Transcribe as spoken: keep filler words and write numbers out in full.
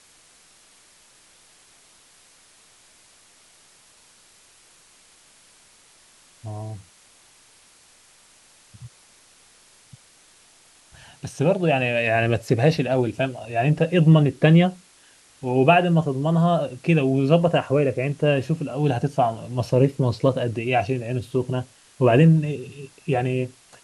اه. بس برضه يعني يعني ما تسيبهاش الاول، فاهم؟ يعني انت اضمن التانية، وبعد ما تضمنها كده وظبط احوالك. يعني انت شوف الاول هتدفع مصاريف مواصلات قد ايه عشان العين السخنه، وبعدين يعني